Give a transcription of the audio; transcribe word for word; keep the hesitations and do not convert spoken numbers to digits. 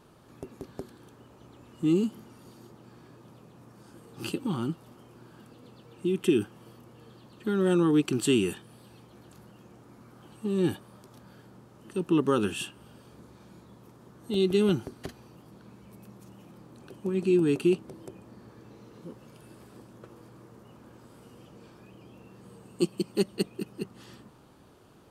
See? Come on. You too. Turn around where we can see you. Yeah. Couple of brothers. How you doing? Wakey wakey.